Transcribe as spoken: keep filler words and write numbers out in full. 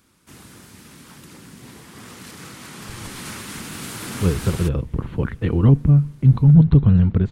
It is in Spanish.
Fue desarrollado por Ford Europa en conjunto con la empresa